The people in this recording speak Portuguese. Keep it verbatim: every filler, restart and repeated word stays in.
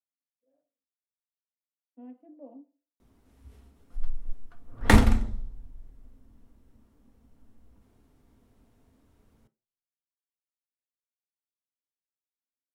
Ah, que bom.